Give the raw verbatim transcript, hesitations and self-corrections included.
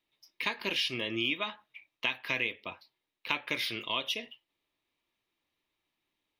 Kakršna njiva, taka repa. Kakršen oče,